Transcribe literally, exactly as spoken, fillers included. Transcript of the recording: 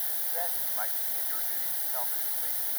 Then you might begin your duty to tell Missus Lee.